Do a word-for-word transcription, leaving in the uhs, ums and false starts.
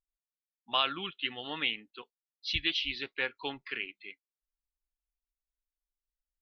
ma all'ultimo momento si decise per Concrete.